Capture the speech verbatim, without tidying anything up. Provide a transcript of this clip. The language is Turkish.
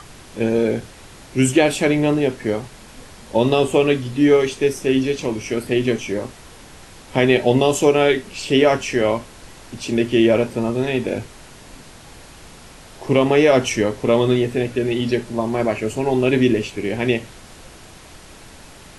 Ee, rüzgar Sharingan'ı yapıyor. Ondan sonra gidiyor işte Sage'e çalışıyor. Sage açıyor. Hani ondan sonra şeyi açıyor. İçindeki yaratığın adı neydi? Kurama'yı açıyor. Kurama'nın yeteneklerini iyice kullanmaya başlıyor. Sonra onları birleştiriyor. Hani